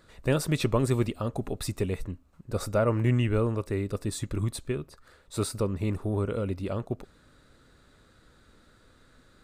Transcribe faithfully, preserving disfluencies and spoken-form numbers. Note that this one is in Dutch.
Ik denk dat ze een beetje bang zijn voor die aankoopoptie te lichten. Dat ze daarom nu niet willen dat hij, dat hij supergoed speelt. Zodat ze dan geen hogere uh, die aankoop...